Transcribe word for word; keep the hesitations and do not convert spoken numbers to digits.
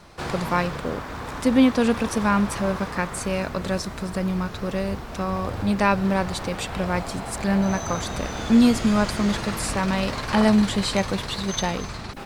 po dwa i pół. Gdyby nie to, że pracowałam całe wakacje od razu po zdaniu matury, to nie dałabym rady się tutaj przyprowadzić ze względu na koszty. Nie jest mi łatwo mieszkać samej, ale muszę się jakoś przyzwyczaić.